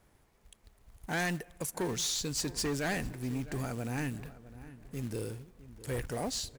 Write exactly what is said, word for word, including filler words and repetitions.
And of course, since it says and, we need to have an and in the where clause.